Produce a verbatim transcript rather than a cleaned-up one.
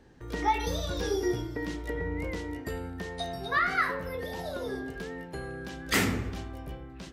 घड़ी।